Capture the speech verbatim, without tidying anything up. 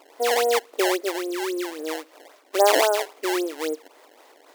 Cette grise, la civet.